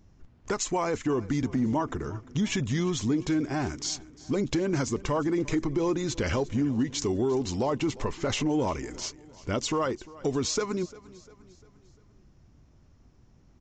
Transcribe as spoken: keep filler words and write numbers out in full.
That's why if you're a B two B marketer, you should use LinkedIn Ads. LinkedIn has the targeting capabilities to help you reach the world's largest professional audience. That's right, over seventy...